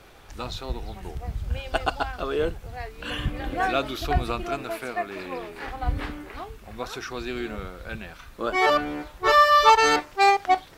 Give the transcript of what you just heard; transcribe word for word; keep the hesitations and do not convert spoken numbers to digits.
Danseurs de rondeau. Ah oui, hein? Et là, nous sommes en train de faire les... On va se choisir une, un air. Ouais.